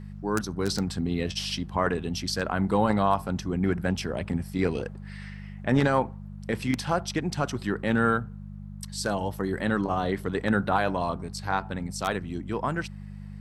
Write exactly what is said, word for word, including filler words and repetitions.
words of wisdom to me as she parted, and she said, "I'm going off into a new adventure. I can feel it." And you know, if you touch, get in touch with your inner self or your inner life or the inner dialogue that's happening inside of you, you'll understand